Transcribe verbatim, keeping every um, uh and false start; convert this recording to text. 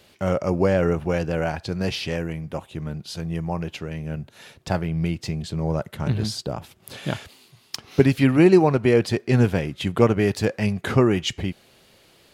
uh, aware of where they're at, and they're sharing documents, and you're monitoring and having meetings and all that kind mm-hmm. of stuff. Yeah. But if you really want to be able to innovate, you've got to be able to encourage people